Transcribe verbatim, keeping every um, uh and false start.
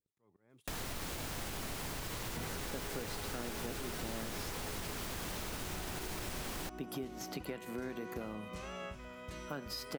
The first time that we dance begins to get vertigo, unsteady.